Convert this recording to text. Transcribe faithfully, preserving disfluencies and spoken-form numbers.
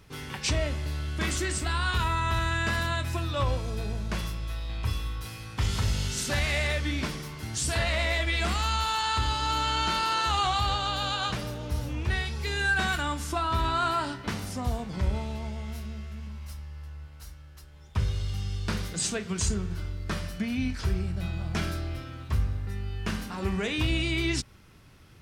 I can't face this life alone. Save me, save me all. Naked and I'm far from home. The slate will soon be cleaner. I'll erase